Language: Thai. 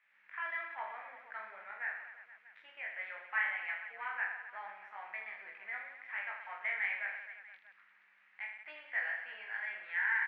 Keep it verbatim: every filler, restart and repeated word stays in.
ถ้าเรื่องพร็อปอะกังวลว่าแบบขี้เกียจจะยกไปอะไรเงี้ยเพราะว่าแบบลองซ้อมเป็นอย่างอื่นที่ไม่ต้องใช้กับพร็อปได้ไหมแบบ acting แต่ละซีนอะไรอย่างเงี้ย